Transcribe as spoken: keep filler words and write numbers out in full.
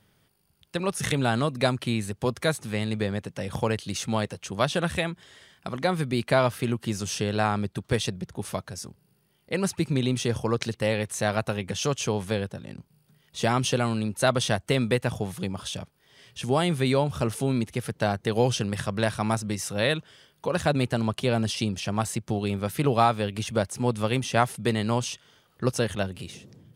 אתם לא צריכים לענות גם כי זה פודקאסט ואין לי באמת את היכולת לשמוע את התשובה שלכם, אבל גם ובעיקר אפילו כי זו שאלה מטופשת בתקופה כזו. אין מספיק מילים שיכולות לתאר את סערת הרגשות שעוברת עלינו. שהעם שלנו נמצא בה שאתם בטח עוברים עכשיו. שבועיים ויום חלפו ממתקפת הטרור של מחבלי החמאס בישראל. כל אחד מאיתנו מכיר אנשים, שמע סיפורים ואפילו ראה והרגיש בעצמו דברים שאף בן אנוש לא צריך להרגיש.